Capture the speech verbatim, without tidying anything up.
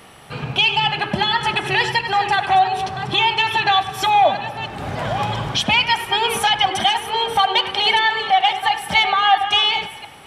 Gegen eine geplante Geflüchtetenunterkunft hier in Düsseldorf zu. Spätestens seit dem Treffen von Mitgliedern der rechtsextremen AfD